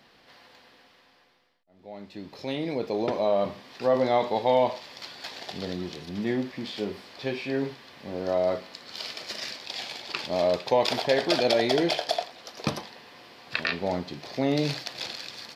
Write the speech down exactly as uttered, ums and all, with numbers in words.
I'm going to clean with the uh, rubbing alcohol. I'm going to use a new piece of tissue or uh, uh, coffee paper that I used. I'm going to clean